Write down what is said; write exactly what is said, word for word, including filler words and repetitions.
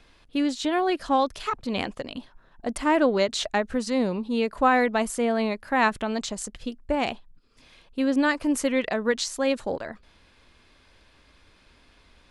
He was generally called Captain Anthony, a title which, I presume, he acquired by sailing a craft on the Chesapeake Bay. He was not considered a rich slaveholder.